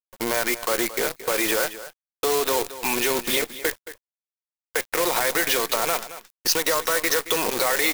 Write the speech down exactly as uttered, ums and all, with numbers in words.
हमारी क्वेरी क्या क्वेरी जो है, तो दो जो ये पेट्रोल हाइब्रिड जो होता है ना, इसमें क्या होता है कि जब तुम गाड़ी